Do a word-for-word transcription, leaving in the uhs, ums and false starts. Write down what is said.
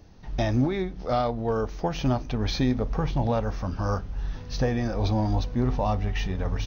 And we uh, were fortunate enough to receive a personal letter from her stating that it was one of the most beautiful objects she had ever seen.